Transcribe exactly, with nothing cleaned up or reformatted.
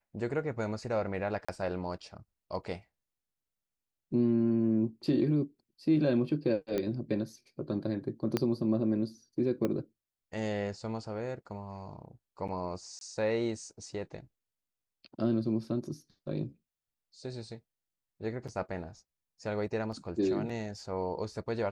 Yo creo que podemos ir a dormir a la casa del Mocho. ¿O qué? Mm, sí, yo creo, sí, la de mucho queda bien, apenas para tanta gente. ¿Cuántos somos más o menos? ¿Sí se acuerda? Eh, somos, a ver, como, como seis, siete. Ah, no somos tantos, está bien. Sí, sí, sí. Yo creo que está apenas. Si algo ahí tiramos Sí, colchones o o usted puede llevar